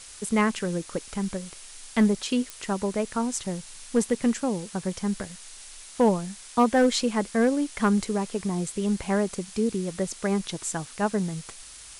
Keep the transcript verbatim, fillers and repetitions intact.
was naturally quick-tempered, and the chief trouble they caused her was the control of her temper. For, although she had early come to recognize the imperative duty of this branch of self-government,